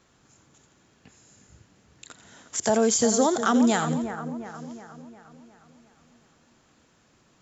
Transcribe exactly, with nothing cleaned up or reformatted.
второй сезон ам ням